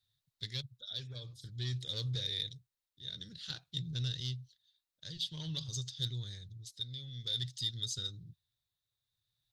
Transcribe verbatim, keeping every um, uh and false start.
بجد عايز اقعد في البيت اربي عيال. يعني من حقي ان انا ايه، اعيش معاهم لحظات حلوه، يعني مستنيهم بقالي كتير مثلا.